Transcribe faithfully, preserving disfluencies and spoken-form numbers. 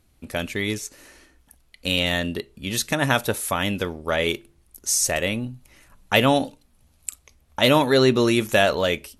countries. And you just kind of have to find the right setting. I don't I don't really believe that, like,